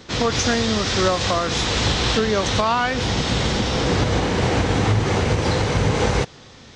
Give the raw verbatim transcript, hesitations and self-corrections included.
Fort train with the rail cars. three oh five.